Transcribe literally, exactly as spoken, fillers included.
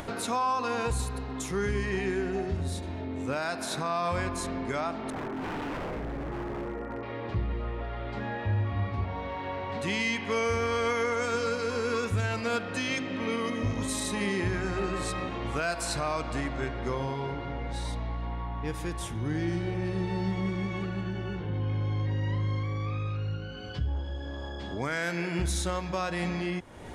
The tallest trees, that's how it's got. Deeper than the deep blue sea is, that's how deep it goes, if it's real. When somebody needs